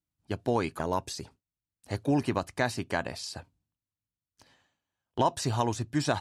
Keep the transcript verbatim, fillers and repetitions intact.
ja poika lapsi. He kulkivat käsi kädessä. Lapsi halusi pysähtyä